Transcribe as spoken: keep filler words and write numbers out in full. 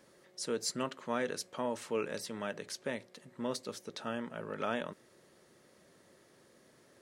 So it's not quite as powerful as you might expect, and most of the time I rely on